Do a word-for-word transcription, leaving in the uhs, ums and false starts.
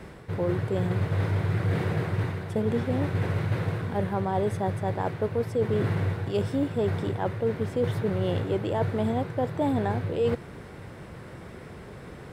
बोलते हैं। जल्दी है, और हमारे साथ साथ आप लोगों से भी यही है कि आप लोग भी सिर्फ सुनिए। यदि आप मेहनत करते हैं ना तो एक